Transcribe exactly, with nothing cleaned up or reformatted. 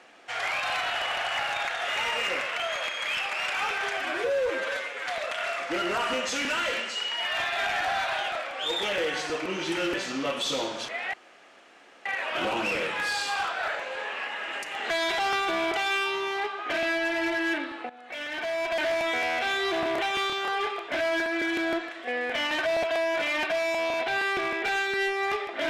Good rocking tonight. Okay, it's the bluesy lyrics and love songs. Long legs.